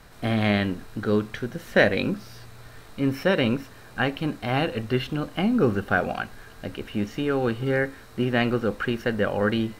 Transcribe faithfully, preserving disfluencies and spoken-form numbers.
and go to the settings. In settings, I can add additional angles if I want. Like if you see over here, these angles are preset, they're already